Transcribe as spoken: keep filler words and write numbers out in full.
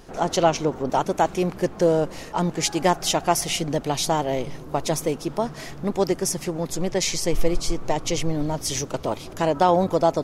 Același lucru, de atâta timp cât am câștigat și acasă și în deplasare cu această echipă, nu pot decât să fiu mulțumită și să-i felicit pe acești minunați jucători, care dau încă o dată